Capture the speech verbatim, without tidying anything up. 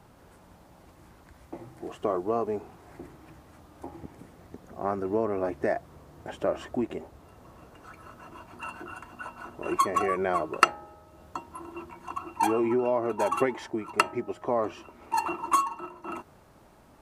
we'll start rubbing on the rotor like that and start squeaking. Well, you can't hear it now, but you, you all heard that brake squeak in people's cars.